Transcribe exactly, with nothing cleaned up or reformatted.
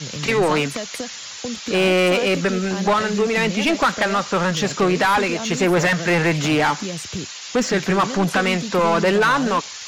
in voi. E, e buon duemilaventicinque anche al nostro Francesco Vitale che ci segue sempre in regia. Questo è il primo appuntamento dell'anno.